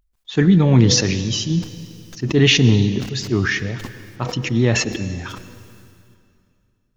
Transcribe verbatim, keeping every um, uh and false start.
Celui dont il s'agit ici, c'était l'échénéide ostéochère, particulier à cette mère.